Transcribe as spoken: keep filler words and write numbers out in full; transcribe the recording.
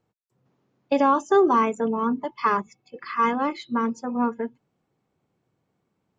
It also lies along the path to Kailash Mansarovar.